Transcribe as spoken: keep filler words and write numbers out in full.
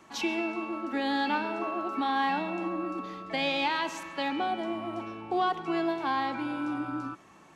Children of my own, they ask their mother, what will I be?